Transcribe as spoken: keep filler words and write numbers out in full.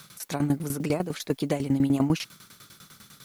странных взглядов, что кидали на меня мужчины.